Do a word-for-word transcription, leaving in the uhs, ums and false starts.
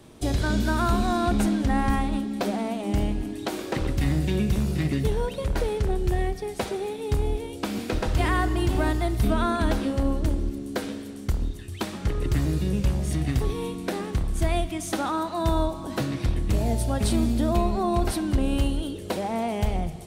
It's what you do to me, yeah.